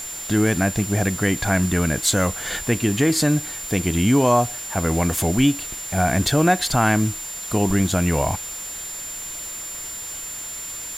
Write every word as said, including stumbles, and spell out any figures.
do it, and I think we had a great time doing it. So thank you to Jason. Thank you to you all. Have a wonderful week. Uh, until next time, gold rings on you all.